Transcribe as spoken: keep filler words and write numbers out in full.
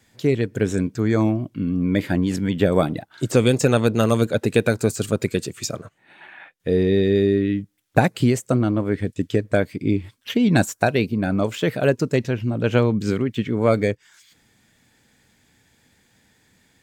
reprezentują mechanizmy działania. I co więcej, nawet na nowych etykietach to jest też w etykiecie wpisane. Yy, tak, jest to na nowych etykietach, i, czyli na starych i na nowszych, ale tutaj też należałoby zwrócić uwagę,